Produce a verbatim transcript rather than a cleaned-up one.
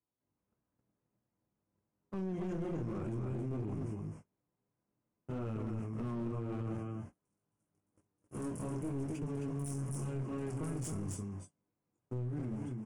Oh, yeah, never mind, never mind. Um, I'll, uh, I'll, I'll give it to my, my, my grandsons. The room.